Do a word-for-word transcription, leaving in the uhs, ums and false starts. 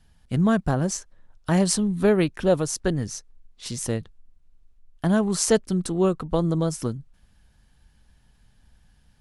"In my palace I have some very clever spinners," she said, "and I will set them to work upon the muslin."